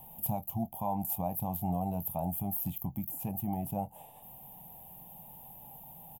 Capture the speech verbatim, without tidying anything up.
Takthubraum zweitausendneunhundertdreiundfünfzig Kubikzentimeter.